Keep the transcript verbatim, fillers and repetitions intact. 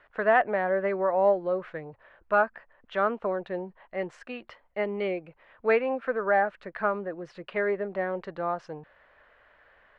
For that matter, they were all loafing, Buck, John Thornton, and Skeet and Nig, waiting for the raft to come that was to carry them down to Dawson.